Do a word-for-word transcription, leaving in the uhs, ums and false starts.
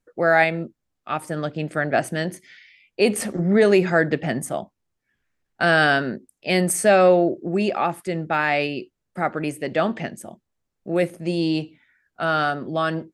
where I'm often looking for investments, it's really hard to pencil. Um, and so we often buy properties that don't pencil with the um, long,